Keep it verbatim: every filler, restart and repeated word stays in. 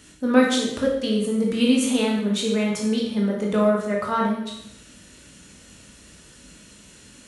The merchant put these in the beauty's hand when she ran to meet him at the door of their cottage.